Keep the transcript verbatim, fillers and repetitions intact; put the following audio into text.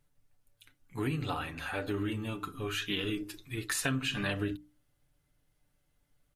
Green Line had to renegotiate the exemption every